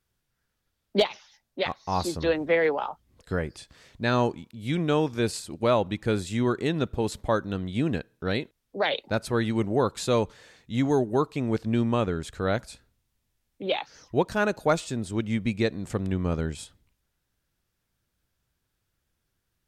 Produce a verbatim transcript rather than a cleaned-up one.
Yes. Yes. Awesome. She's doing very well. Great. Now, you know this well because you were in the postpartum unit, right? Right. That's where you would work. So you were working with new mothers, correct? Yes. What kind of questions would you be getting from new mothers?